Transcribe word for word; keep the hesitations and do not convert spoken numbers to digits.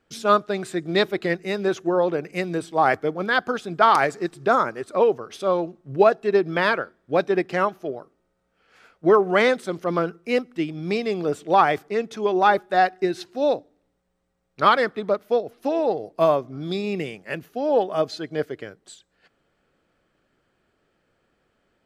something significant in this world and in this life. But when that person dies, it's done. It's over. So what did it matter? What did it count for? We're ransomed from an empty, meaningless life into a life that is full. Not empty, but full. Full of meaning and full of significance.